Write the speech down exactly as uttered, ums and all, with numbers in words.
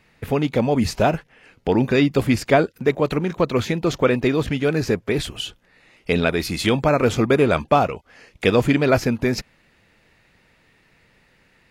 Telefónica Movistar por un crédito fiscal de cuatro mil cuatrocientos cuarenta y dos millones de pesos. En la decisión para resolver el amparo, quedó firme la sentencia